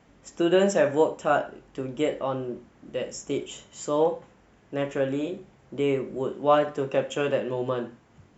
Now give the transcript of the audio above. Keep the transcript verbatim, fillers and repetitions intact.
Students have worked hard to get on that stage so naturally they would want to capture that moment